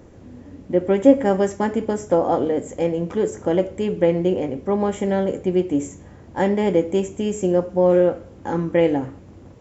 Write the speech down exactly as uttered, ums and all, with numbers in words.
the project covers multiple store outlets and includes collective branding and promotional activities under the Tasty Singapore umbrella